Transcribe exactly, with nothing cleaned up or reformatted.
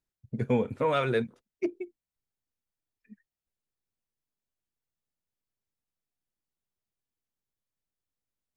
Como no hablan.